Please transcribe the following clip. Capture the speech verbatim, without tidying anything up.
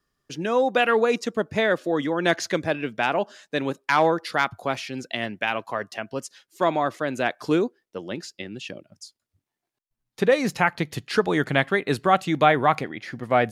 There's no better way to prepare for your next competitive battle than with our trap questions and battle card templates from our friends at Clue. The link's in the show notes. Today's tactic to triple your connect rate is brought to you by Rocket Reach, who provides